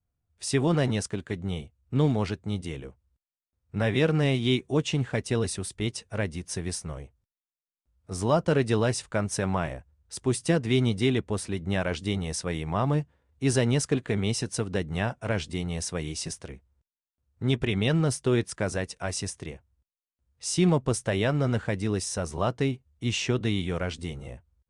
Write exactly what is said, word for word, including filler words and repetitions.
Всего на несколько дней, ну, может, неделю. Наверное, ей очень хотелось успеть родиться весной. Злата родилась в конце мая, спустя две недели после дня рождения своей мамы и за несколько месяцев до дня рождения своей сестры. Непременно стоит сказать о сестре. Сима постоянно находилась со Златой еще до ее рождения.